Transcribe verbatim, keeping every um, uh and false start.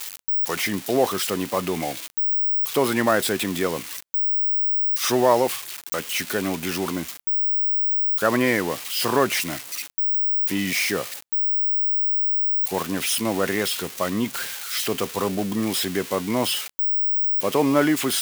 Очень плохо, что не подумал. Кто занимается этим делом? Шувалов, отчеканил дежурный. Ко мне его, срочно. И еще. Корнев снова резко паник, что-то пробубнил себе под нос. Потом, налив из